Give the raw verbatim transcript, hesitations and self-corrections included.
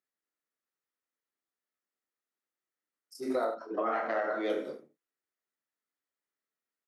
Sí, claro, no van a quedar cubiertos.